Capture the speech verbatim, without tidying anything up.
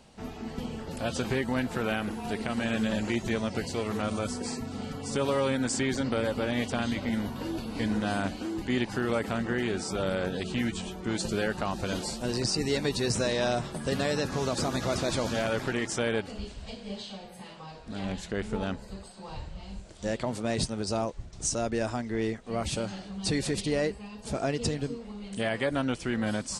That's a big win for them to come in and, and beat the Olympic silver medalists. Still early in the season, but but anytime you can can uh, beat a crew like Hungary is uh, a huge boost to their confidence. As you see the images, they uh, they know they've pulled off something quite special. Yeah, they're pretty excited. Yeah, it's great for them. Yeah, confirmation of the result. Serbia, Hungary, Russia, two fifty-eight for only team to... Yeah, getting under three minutes.